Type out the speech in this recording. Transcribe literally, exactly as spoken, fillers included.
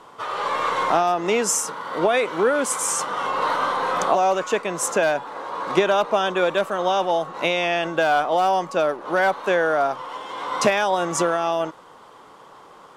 Um, these white roosts allow the chickens to get up onto a different level and uh, allow them to wrap their uh, talons around